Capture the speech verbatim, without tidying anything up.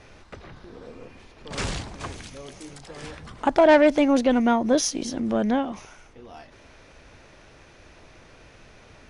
I thought everything was gonna melt this season, but no.